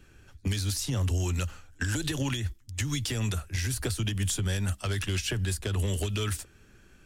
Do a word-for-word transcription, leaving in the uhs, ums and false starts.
mais aussi un drone. Le déroulé du week-end jusqu'à ce début de semaine avec le chef d'escadron Rodolphe